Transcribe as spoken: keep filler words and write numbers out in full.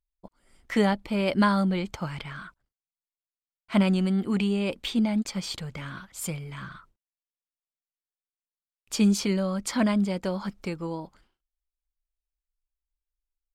그 앞에 마음을 토하라. 하나님은 우리의 피난처시로다. 셀라. 진실로 천한 자도 헛되고